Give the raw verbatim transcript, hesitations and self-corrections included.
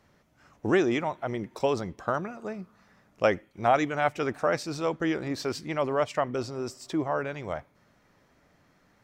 Really, you don't, I mean, closing permanently? Like, not even after the crisis is over? He says, you know, the restaurant business is too hard anyway.